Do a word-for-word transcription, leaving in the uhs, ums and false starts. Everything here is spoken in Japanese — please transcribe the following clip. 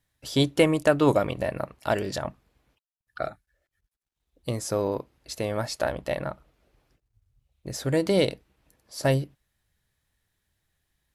弾いてみた動画みたいなのあるじゃん。か演奏してみましたみたいな。で、それで、最、